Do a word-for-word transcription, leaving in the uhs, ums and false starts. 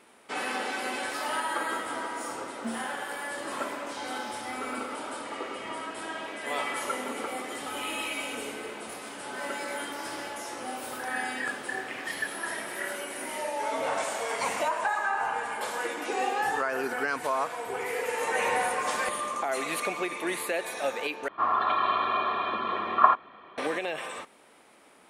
Riley with Grandpa. Alright, we just completed three sets of eight. We're gonna